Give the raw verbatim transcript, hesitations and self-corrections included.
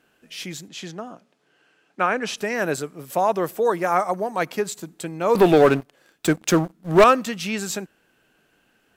She's, she's not. Now, I understand as a father of four, yeah, I, I want my kids to, to know the Lord and to, to run to Jesus and